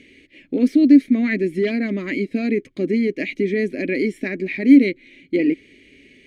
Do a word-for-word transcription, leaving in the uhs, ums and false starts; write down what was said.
وصودف موعد الزيارة مع إثارة قضية احتجاز الرئيس سعد الحريري يلي